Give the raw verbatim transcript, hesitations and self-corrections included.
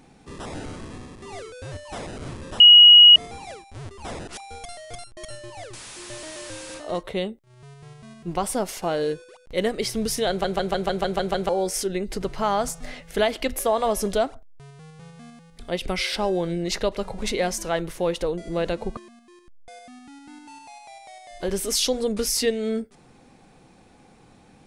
Okay. Wasserfall. Erinnert mich so ein bisschen an wann, wann, wann, wann, wann, wann, wann aus Link to the Past. Vielleicht gibt es da auch noch was unter. Aber ich mal schauen. Ich glaube, da gucke ich erst rein, bevor ich da unten weiter gucke. Weil das ist schon so ein bisschen...